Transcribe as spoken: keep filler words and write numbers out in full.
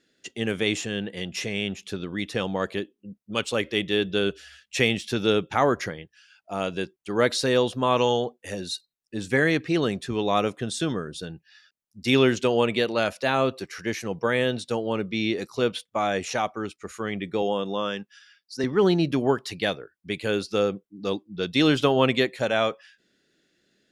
innovation and change to the retail market, much like they did the change to the powertrain. Uh, the direct sales model has is very appealing to a lot of consumers, and dealers don't want to get left out. The traditional brands don't want to be eclipsed by shoppers preferring to go online. So they really need to work together, because the the, the dealers don't want to get cut out.